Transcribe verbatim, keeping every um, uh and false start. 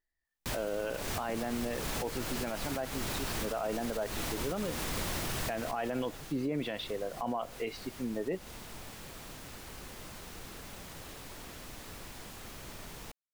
Ee, ailenle oturup izlemezsen belki izleyeceksin ya da ailen de belki izleyecek ama yani ailenle oturup izleyemeyeceğin şeyler ama eski filmleri